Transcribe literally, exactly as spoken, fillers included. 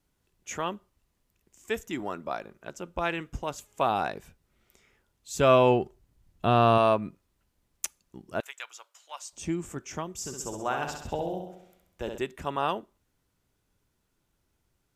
Trump, fifty-one Biden. That's a Biden plus five. So um, I think that was a plus two for Trump since the last poll that did come out.